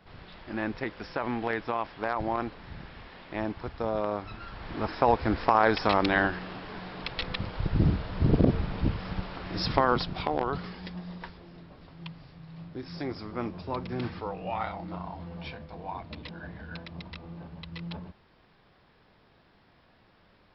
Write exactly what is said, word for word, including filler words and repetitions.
and then take the seven blades off of that one and put the, the Falcon fives on there. As far as power, these things have been plugged in for a while now. Check the watt meter here.